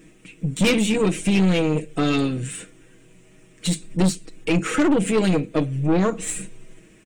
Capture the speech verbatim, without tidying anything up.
gives you a feeling of just this incredible feeling of, of warmth